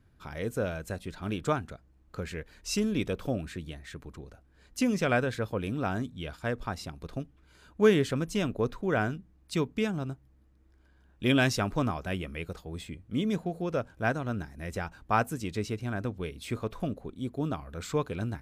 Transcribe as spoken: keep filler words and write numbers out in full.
孩子再去厂里转转，可是心里的痛是掩饰不住的。静下来的时候，铃兰也害怕想不通，为什么建国突然就变了呢？铃兰想破脑袋也没个头绪，迷迷糊糊的来到了奶奶家，把自己这些天来的委屈和痛苦一股脑的说给了奶